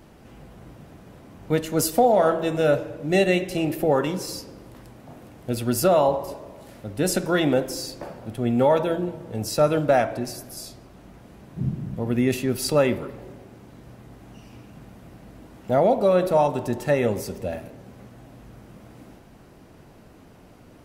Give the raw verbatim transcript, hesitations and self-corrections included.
which was formed in the mid eighteen forties as a result of disagreements between Northern and Southern Baptists over the issue of slavery. Now, I won't go into all the details of that.